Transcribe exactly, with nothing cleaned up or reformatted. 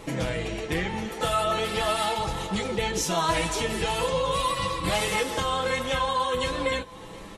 Ngày đêm ta bên nhau những đêm dài chiến đấu, ngày đêm ta bên nhau những đêm